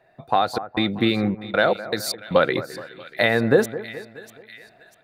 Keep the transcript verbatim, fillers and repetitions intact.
possibly being brought out by somebody. And this